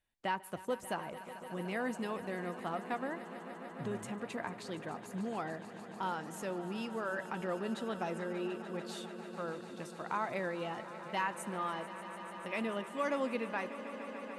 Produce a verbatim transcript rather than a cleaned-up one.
That's the flip side. When there is no, there are no cloud cover, the temperature actually drops more. Um, so we were under a wind chill advisory, which for just for our area, that's not, like I know like Florida will get advised,